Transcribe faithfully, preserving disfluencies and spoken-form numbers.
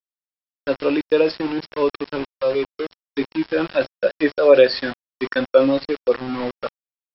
Las transliteraciones a otros alfabetos descifran hasta esta variación, decantándose por una u otra.